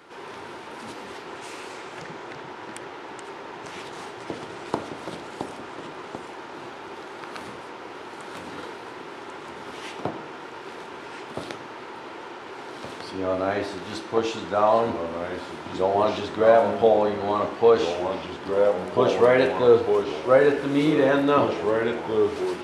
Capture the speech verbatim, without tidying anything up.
See how nice it just pushes down? How nice it just you don't want to just grab down. and pull. You want to push. You don't want to just grab and push pull. right at the push. right at the meat and the push right at the